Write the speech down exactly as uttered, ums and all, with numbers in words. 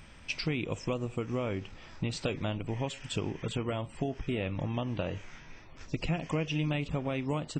Street off Rutherford Road near Stoke Mandeville Hospital at around four p m on Monday. The cat gradually made her way right to